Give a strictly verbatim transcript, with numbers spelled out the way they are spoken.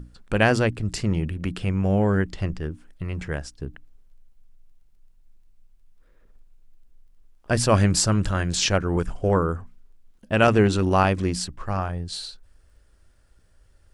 but as I continued, he became more attentive and interested. I saw him sometimes shudder with horror, at others a lively surprise.